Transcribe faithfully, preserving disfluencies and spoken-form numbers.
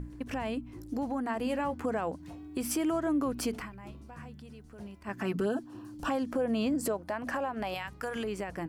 निफ्राय गुबुनारि रावफोराव एसेल' रोंगौथि थानाय बाहायगिरिफोरनि थाखायबो फाइलफोरनि जगदान खालामनाया गोरलै जागोन।